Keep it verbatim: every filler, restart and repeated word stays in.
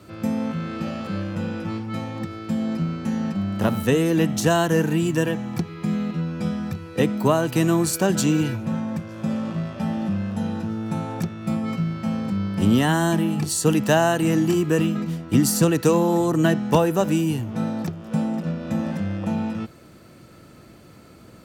Tra veleggiare e ridere e qualche nostalgia, ignari, solitari e liberi, il sole torna e poi va via.